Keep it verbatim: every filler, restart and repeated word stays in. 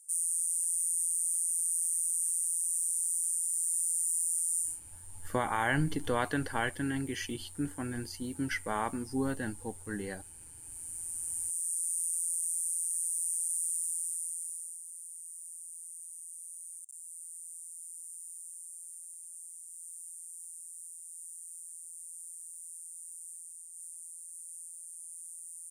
Vor allem die dort enthaltenen Geschichten von den sieben Schwaben wurden populär.